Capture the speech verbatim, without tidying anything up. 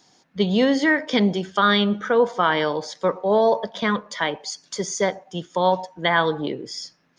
The user can define profiles for all account types to set default values.